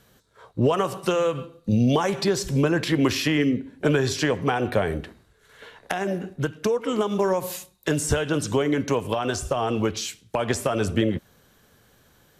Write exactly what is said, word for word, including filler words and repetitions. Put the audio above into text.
one of the mightiest military machine in the history of mankind. And the total number of insurgents going into Afghanistan, which Pakistan has been